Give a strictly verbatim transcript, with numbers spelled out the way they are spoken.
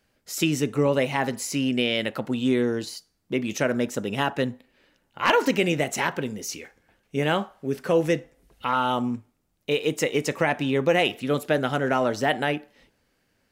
sees a girl they haven't seen in a couple years. Maybe you try to make something happen. I don't think any of that's happening this year. You know, with COVID, um, it, it's a it's a crappy year. But hey, if you don't spend the one hundred dollars that night,